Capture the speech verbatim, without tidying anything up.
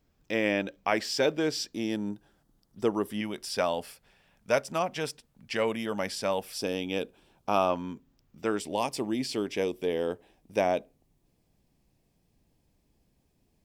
And I said this in the review itself. That's not just Jody or myself saying it. Um, there's lots of research out there that